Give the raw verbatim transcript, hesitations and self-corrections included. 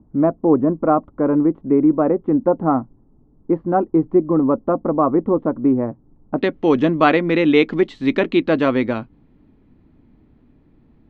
ਮੈਂ ਭੋਜਨ ਪ੍ਰਾਪਤ ਕਰਨ ਵਿੱਚ ਦੇਰੀ ਬਾਰੇ ਚਿੰਤਤ ਹਾਂ। ਇਸ ਨਾਲ ਇਸ ਦੀ ਗੁਣਵੱਤਾ ਪ੍ਰਭਾਵਿਤ ਹੋ ਸਕਦੀ ਹੈ ਅਤੇ ਭੋਜਨ ਬਾਰੇ ਮੇਰੇ ਲੇਖ ਵਿੱਚ ਜ਼ਿਕਰ ਕੀਤਾ ਜਾਵੇਗਾ।